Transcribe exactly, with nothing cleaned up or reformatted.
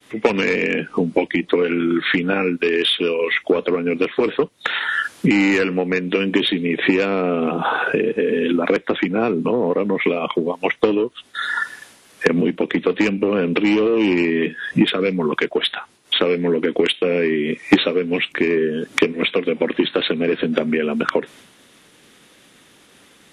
supone un poquito el final de esos cuatro años de esfuerzo y el momento en que se inicia eh, la recta final, ¿no? Ahora nos la jugamos todos en muy poquito tiempo en Río y, y sabemos lo que cuesta. Sabemos lo que cuesta y, y sabemos que, que nuestros deportistas se merecen también la mejor.